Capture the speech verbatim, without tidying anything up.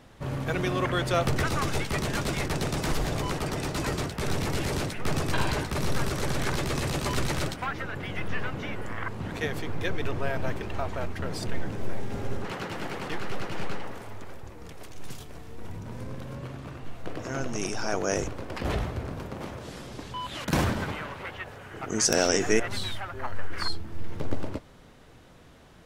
Enemy little birds up. Okay, if you can get me to land, I can top out and try a stinger thing. Thank you. They're on the highway. Where's the L A V?